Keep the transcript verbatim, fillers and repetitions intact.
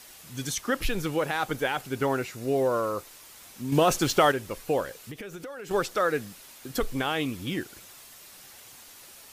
the descriptions of what happens after the Dornish War must have started before it, because the Dornish War started, it took nine years.